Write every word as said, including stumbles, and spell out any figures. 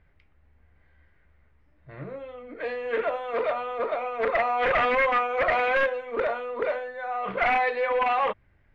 يا خالي